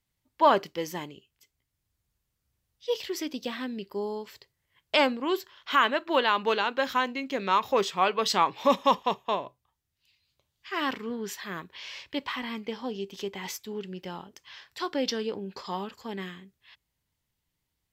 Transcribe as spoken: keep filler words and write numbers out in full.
باد بزنید. یک روز دیگه هم می گفت امروز همه بلند بلند بخندین که من خوشحال باشم. هر روز هم به پرنده های دیگه دستور میداد تا به جای اون کار کنن